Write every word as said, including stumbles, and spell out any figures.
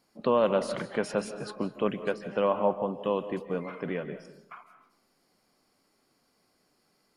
todas las riquezas escultóricas y trabajó con todo tipo de materiales.